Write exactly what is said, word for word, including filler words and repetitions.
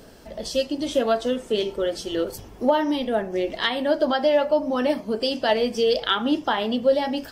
সে কিন্তু সে বছর ফেল করেছিল। One minute one minute I know তোমাদের এরকম মনে হতেই পারে যে আমি পাইনি বলে আমি